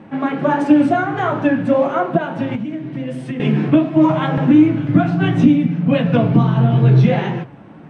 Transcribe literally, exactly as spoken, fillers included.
My glasses on out the door, I'm about to hit this city. Before I leave, brush my teeth with a bottle of Jack.